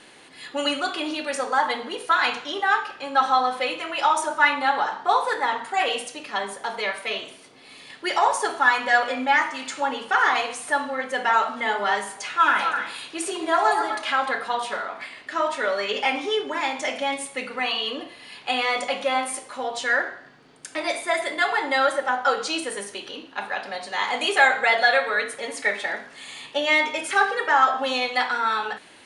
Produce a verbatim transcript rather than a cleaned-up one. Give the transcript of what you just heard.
When we look in Hebrews eleven, we find Enoch in the Hall of Faith, and we also find Noah. Both of them praised because of their faith. We also find, though, in Matthew twenty-five, some words about Noah's time. You see, Noah lived countercultural, culturally, and he went against the grain and against culture. And it says that no one knows about, oh, Jesus is speaking. I forgot to mention that. And these are red letter words in Scripture. And it's talking about when um,